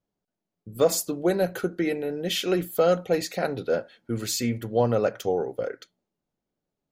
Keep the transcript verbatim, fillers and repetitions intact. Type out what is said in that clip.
Thus the winner could be an initially third-place candidate who received one electoral vote.